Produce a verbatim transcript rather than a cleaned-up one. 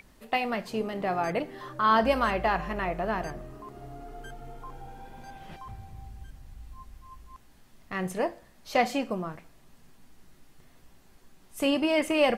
Time achievement അവാർഡിൽ ആദ്യമായിട്ട് അർഹനായിട്ടത് ആരാണ്? Answer Sasikumar. C B S E